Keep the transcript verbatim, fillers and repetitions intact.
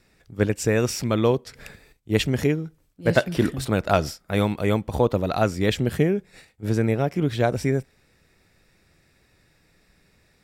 ולצייר שמלות, יש מחיר? יש מחיר. כאילו, זאת אומרת, אז. היום, היום פחות, אבל אז יש מחיר, וזה נראה כאילו כשאת עשית...